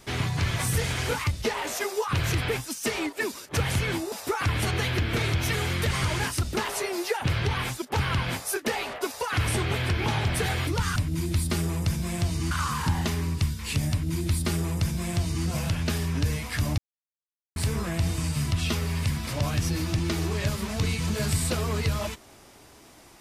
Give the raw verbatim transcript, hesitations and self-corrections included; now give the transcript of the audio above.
Sit back as you watch these pigs deceive you, dress you with pride so they can beat you down. As a passenger, watch the bar, sedate the fire so we can multiply. Can you still remember? Can you still remember? They come to range, poison you with weakness so you're